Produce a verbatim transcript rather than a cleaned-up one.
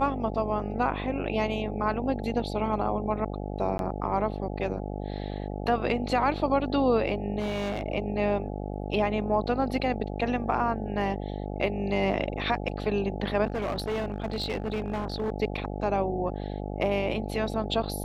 فاهمة طبعا. لا حلو، يعني معلومة جديدة بصراحة، أنا أول مرة كنت أعرفها وكده. طب انت عارفة برضو ان ان يعني المواطنة دي كانت بتتكلم بقى عن ان حقك في الانتخابات الرئاسية، وان محدش يقدر يمنع صوتك حتى لو آه، انت مثلا شخص